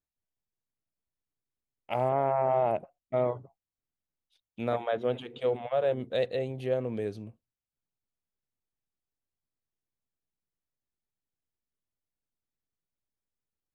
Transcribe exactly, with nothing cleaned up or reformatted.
Ah, não. Não, mas onde que eu moro é, é, é indiano mesmo.